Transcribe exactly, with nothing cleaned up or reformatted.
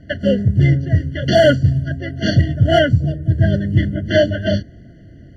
D Js get worse, I think I need a hearse. Up and down to keep it feeling up.